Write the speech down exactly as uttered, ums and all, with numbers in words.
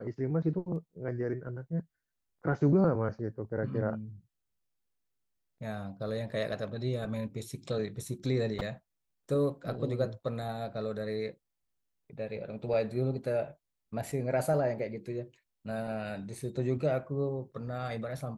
istri Mas itu ngajarin anaknya keras juga nggak Mas gitu kira-kira? Hmm. Ya, kalau yang kayak kata tadi ya main physical, physically tadi ya. Itu aku juga Hmm. pernah kalau dari dari orang tua dulu kita masih ngerasa lah yang kayak gitu ya. Nah, di situ juga aku pernah ibaratnya